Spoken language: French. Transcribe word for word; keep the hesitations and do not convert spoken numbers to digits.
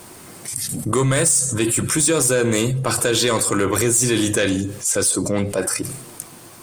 Gomes vécut plusieurs années partagées entre le Brésil et l'Italie, sa seconde patrie.